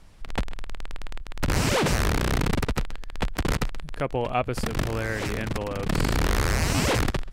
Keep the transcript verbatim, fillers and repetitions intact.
A couple opposite polarity envelopes.